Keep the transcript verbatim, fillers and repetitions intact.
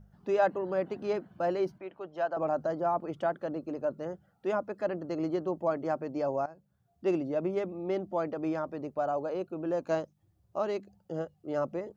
तो ये ऑटोमेटिक ये पहले स्पीड को ज़्यादा बढ़ाता है, जब आप स्टार्ट करने के लिए करते हैं। तो यहाँ पे करंट देख लीजिए, दो पॉइंट यहाँ पे दिया हुआ है, देख लीजिए। अभी ये मेन पॉइंट अभी यहाँ पे दिख पा रहा होगा, एक ब्लैक है और एक यहाँ पे